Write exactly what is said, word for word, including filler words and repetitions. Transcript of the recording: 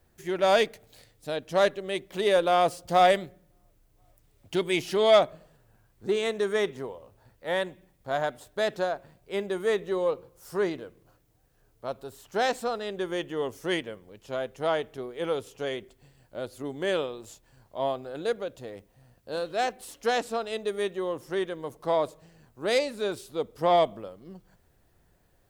if you like, as I tried to make clear last time, to be sure, the individual, and perhaps better, individual freedom. But the stress on individual freedom, which I tried to illustrate uh, through Mills on uh, liberty, uh, that stress on individual freedom, of course, raises the problem